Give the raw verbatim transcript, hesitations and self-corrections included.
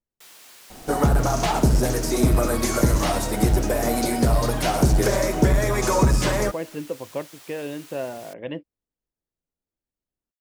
Surrounded by bosses and a team on a deal like a rush to get the bag and you know the cost. Bang bang we go the same. كويس ان انت فكرت في كده ان انت غنيت